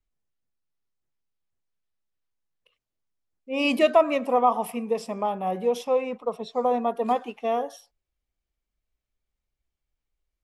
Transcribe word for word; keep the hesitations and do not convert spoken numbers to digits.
Y yo también trabajo fin de semana. Yo soy profesora de matemáticas